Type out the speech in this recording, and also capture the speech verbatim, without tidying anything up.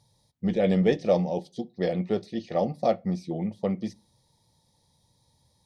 Mit einem Weltraumaufzug wären plötzlich Raumfahrtmissionen von bis